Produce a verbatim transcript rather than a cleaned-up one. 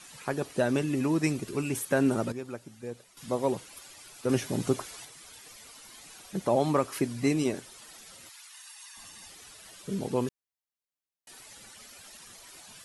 حاجه بتعمل لي لودنج تقول لي استنى انا بجيب لك الداتا. ده غلط، ده مش منطقي. انت عمرك في الدنيا الموضوع مش